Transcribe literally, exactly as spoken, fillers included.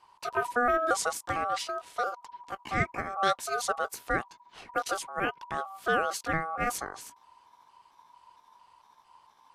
To perform this astonishing feat, the kangaroo makes use of its foot, which is rubbed by very strong muscles.